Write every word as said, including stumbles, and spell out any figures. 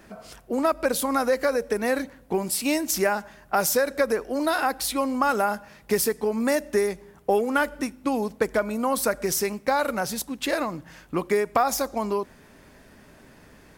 una persona deja de tener conciencia acerca de una acción mala que se comete o una actitud pecaminosa que se encarna. ¿Sí escucharon lo que pasa cuando